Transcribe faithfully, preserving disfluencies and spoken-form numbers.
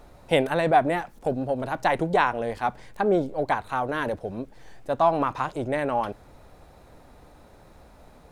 เห็นอะไรแบบเนี้ยผมผมประทับใจทุกอย่างเลยครับถ้ามีโอกาสคราวหน้าเดี๋ยวผมจะต้องมาพักอีกแน่นอน